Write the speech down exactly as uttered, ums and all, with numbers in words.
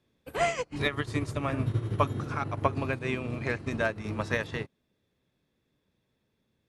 Ever since naman 'pag ha 'pag maganda yung health ni daddy masaya siya, eh.